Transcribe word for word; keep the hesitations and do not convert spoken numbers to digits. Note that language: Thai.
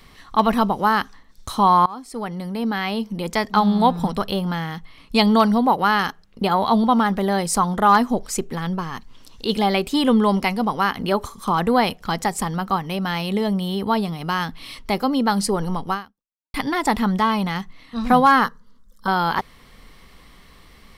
อบท.บอกว่าขอส่วนหนึ่งได้ไหมเดี๋ยวจะเอางบของตัวเองมาอย่างนนท์เขาบอกว่าเดี๋ยวเอางบประมาณไปเลยสองร้อยหกสิบล้านบาทอีกหลายๆที่รวมๆกันก็บอกว่าเดี๋ยวขอด้วยขอจัดสรรมาก่อนได้ไหมเรื่องนี้ว่ายังไงบ้างแต่ก็มีบางส่วนก็บอกว่าน่าจะทำได้นะเพราะว่าเอ่อ